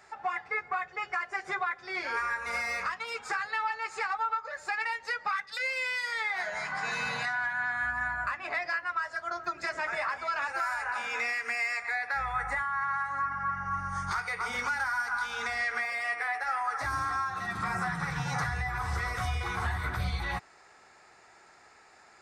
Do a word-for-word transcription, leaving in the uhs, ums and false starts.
बाटलीत बाटली काचेची बाटली आणि चालण्यावाल्याची हवा बघून सगळ्यांची बाटली. आणि हे गाणं माझ्याकडून तुमच्यासाठी हातवर हातवर